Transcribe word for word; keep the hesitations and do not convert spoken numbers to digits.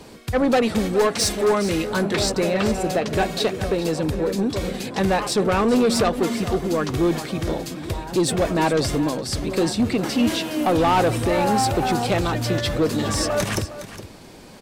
Everybody who works for me understands that that gut check thing is important, and that surrounding yourself with people who are good people is what matters the most, because you can teach a lot of things, but you cannot teach goodness.